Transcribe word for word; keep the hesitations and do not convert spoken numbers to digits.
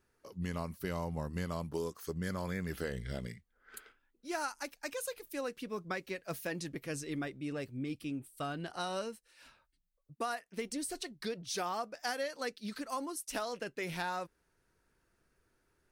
Men on Film or Men on Books or Men on anything, honey. Yeah, I, I guess I could feel like people might get offended because it might be like making fun of, but they do such a good job at it. Like you could almost tell that they have